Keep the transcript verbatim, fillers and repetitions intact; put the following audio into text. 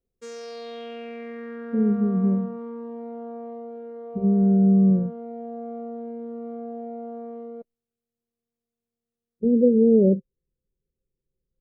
うん、うん、うん。うーん。まあ、でも